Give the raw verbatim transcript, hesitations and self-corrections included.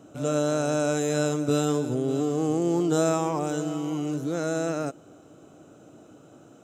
لا يبغون عنها